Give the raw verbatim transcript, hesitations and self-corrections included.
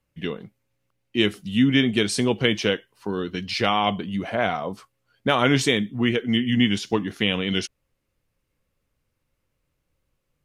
doing if you didn't get a single paycheck for the job that you have. Now, I understand we ha- you need to support your family, and there's